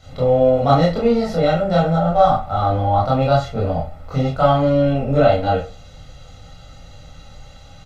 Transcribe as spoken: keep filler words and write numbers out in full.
とまあ、ネットビジネスをやるんであるならば、あの熱海合宿のくじかんぐらいになる